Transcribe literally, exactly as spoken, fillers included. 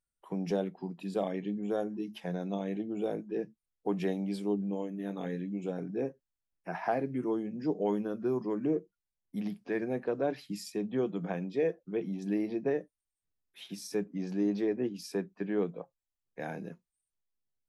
Tuncel Kurtiz'i ayrı güzeldi. Kenan ayrı güzeldi. O Cengiz rolünü oynayan ayrı güzeldi. Ya her bir oyuncu oynadığı rolü iliklerine kadar hissediyordu bence ve izleyici de hisset izleyiciye de hissettiriyordu. Yani